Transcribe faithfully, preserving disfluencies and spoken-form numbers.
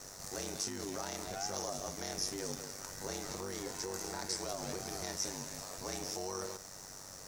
Lane two, Ryan Petrella of Mansfield. Lane three, Jordan Maxwell, Whitman Hanson. Lane four,